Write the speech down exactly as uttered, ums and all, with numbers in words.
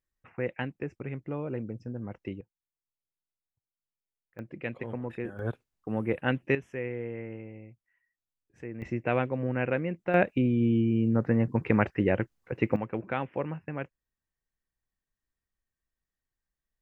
Fue antes, por ejemplo, la invención del martillo. Que antes, que antes como que, a ver. como que antes eh, se necesitaba como una herramienta y no tenían con qué martillar. ¿Cachai? Como que buscaban formas de martillar.